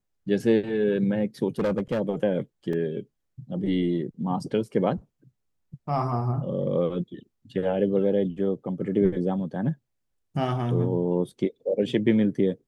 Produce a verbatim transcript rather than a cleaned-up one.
जैसे मैं एक सोच रहा था, क्या पता है कि अभी मास्टर्स के बाद हाँ हाँ हाँ जे आर एफ वगैरह जो कम्पिटिटिव एग्जाम होता है ना, हाँ हाँ हाँ। तो उसकी स्कॉलरशिप भी मिलती है।